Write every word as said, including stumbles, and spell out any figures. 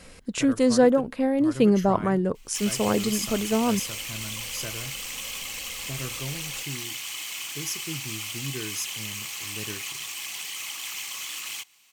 The truth is, I don't care anything about my looks, and so I didn't put it on. That are going to basically be leaders in liturgy.